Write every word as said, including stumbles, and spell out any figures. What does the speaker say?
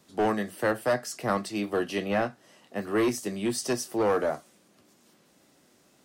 born in Fairfax County, Virginia, and raised in Eustis, Florida.